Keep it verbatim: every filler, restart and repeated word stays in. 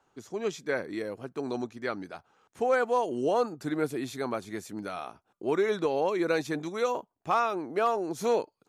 소녀시대 예 활동 너무 기대합니다. Forever One 들으면서 이 시간 마치겠습니다. 월요일도 열한 시에 누구요? 박명수